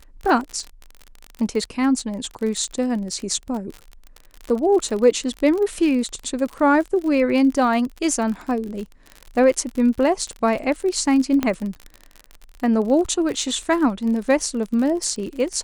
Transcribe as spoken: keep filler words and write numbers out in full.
But, and his countenance grew stern as he spoke, the water which has been refused to the cry of the weary and dying is unholy, though it had been blessed by every saint in heaven. And the water which is found in the vessel of mercy is